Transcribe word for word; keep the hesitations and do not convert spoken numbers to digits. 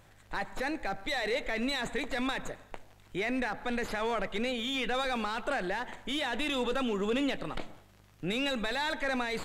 അച്ഛൻ കപ്പ്യാര്, കന്യാസ്ത്രീ, ചെമ്മാച്ചൻ. എന്റെ അപ്പന്റെ ശവടക്കിന് ഈ ഇടവക മാത്രമല്ല ഈ അതിരൂപത മുഴുവനും ഞെട്ടണം. നിങ്ങൾ ബലാത്കരമായി